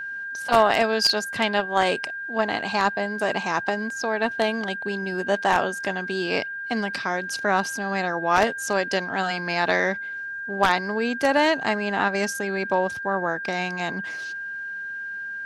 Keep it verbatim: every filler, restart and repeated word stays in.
So it was just kind of like, when it happens, it happens sort of thing. Like, we knew that that was going to be in the cards for us no matter what, so it didn't really matter when we did it. I mean, obviously we both were working, and